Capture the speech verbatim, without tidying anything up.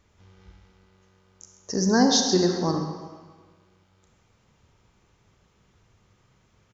Ты знаешь телефон?